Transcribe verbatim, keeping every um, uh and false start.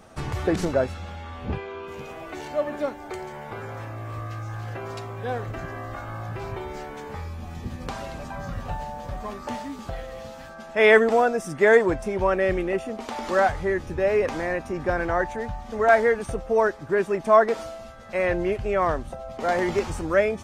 Stay tuned, guys. Overton. Gary. Hey everyone, this is Gary with T one Ammunition. We're out here today at Manatee Gun and Archery. We're out here to support Grizzly Targets and Mutiny Arms. We're out here getting some range